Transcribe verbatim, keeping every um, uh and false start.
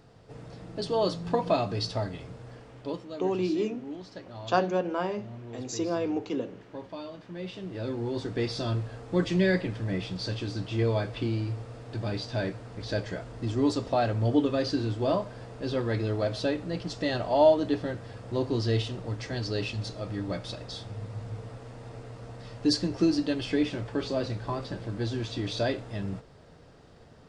as well as profile-based targeting. Both leverage the same rules technology. Chandran Nai and Singai Mukilan. Profile information. The other rules are based on more generic information, such as the geo I P, device type, et cetera. These rules apply to mobile devices as well as our regular website, and they can span all the different localization or translations of your websites. This concludes the demonstration of personalizing content for visitors to your site and